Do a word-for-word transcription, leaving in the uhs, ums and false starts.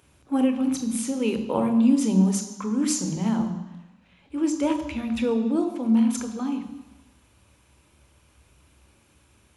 What had once been silly or amusing was gruesome now. It was death peering through a willful mask of life.